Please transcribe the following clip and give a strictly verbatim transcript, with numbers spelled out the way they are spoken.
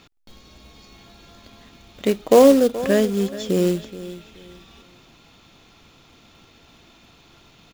Приколы про детей.